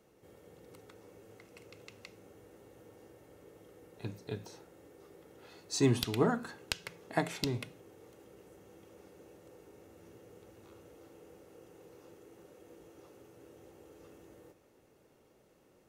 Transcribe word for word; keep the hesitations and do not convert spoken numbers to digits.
It, it seems to work, actually.